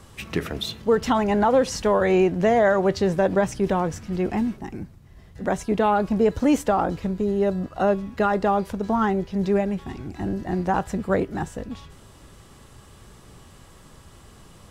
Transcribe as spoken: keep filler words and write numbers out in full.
difference. We're telling another story there, which is that rescue dogs can do anything. A rescue dog can be a police dog, can be a, a guide dog for the blind, can do anything, and, and that's a great message.